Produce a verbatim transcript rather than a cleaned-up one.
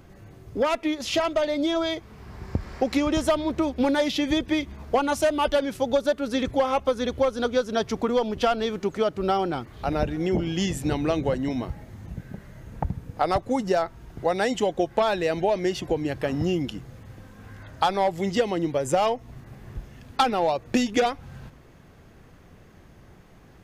Watu shamba lenyewe ukiuliza mtu mnaishi vipi, wanasema hata mifugo zetu zilikuwa hapa, zilikuwa zinakuja zinachukuliwa mchana hivi tukiwa tunaona. Ana renew lease na mlango wa nyuma. Anakuja wananchi wako pale ambao wameishi kwa miaka nyingi. Anawavunjia manyumba zao, anawapiga.